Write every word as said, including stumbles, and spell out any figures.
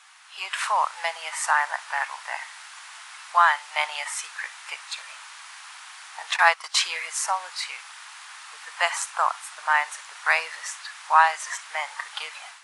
He had fought many a silent battle there, won many a secret victory, and tried to cheer his solitude with the best thoughts the minds of the bravest, wisest men could give him.